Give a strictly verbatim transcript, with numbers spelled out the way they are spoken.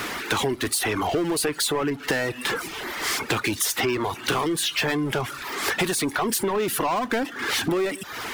Da kommt jetzt das Thema Homosexualität, da gibt es das Thema Transgender. Hey, das sind ganz neue Fragen, die ja